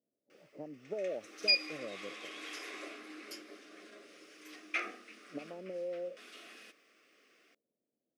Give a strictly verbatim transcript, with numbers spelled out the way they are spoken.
Han vakar över det. När man... Eh,